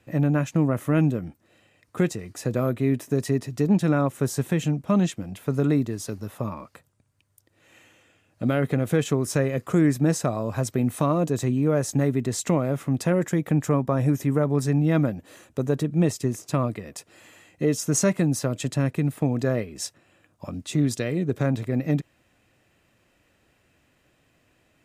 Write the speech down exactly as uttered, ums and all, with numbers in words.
in a national referendum. Critics had argued that it didn't allow for sufficient punishment for the leaders of the FARC. American officials say a cruise missile has been fired at a U S Navy destroyer from territory controlled by Houthi rebels in Yemen, but that it missed its target. It's the second such attack in four days. On Tuesday, the Pentagon indicated